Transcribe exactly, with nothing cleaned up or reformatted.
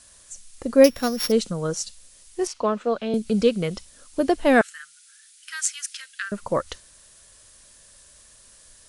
The great conversationalist is scornful and indignant with the pair of them, because he is kept out of court.